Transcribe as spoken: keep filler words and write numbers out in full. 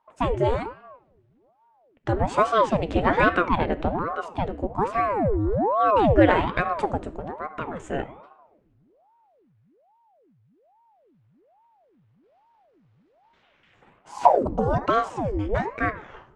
全然。どの初心者に毛が生えてくれると思うんですけど、ここさんねんぐらいあのちょこちょこ残ってます。そうですね。なんか